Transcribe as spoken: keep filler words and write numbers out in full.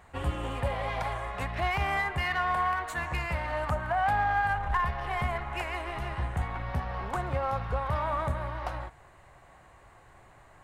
Depended on to give a love I can't give when you're gone.